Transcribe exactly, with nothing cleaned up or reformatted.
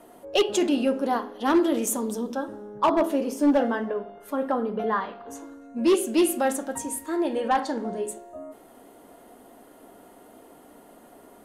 एकचोटि यो कुरा राम्ररी सम्झौँ त। अब फेरि सुन्दर माण्डो फर्काउने बेला आएको छ। बीस बीस वर्षपछि स्थानीय निर्वाचन हुँदैछ।